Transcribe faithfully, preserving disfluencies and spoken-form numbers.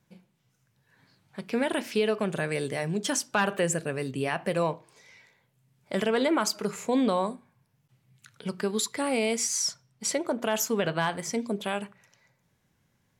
¿A qué me refiero con rebelde? Hay muchas partes de rebeldía, pero el rebelde más profundo lo que busca es, es encontrar su verdad, es encontrar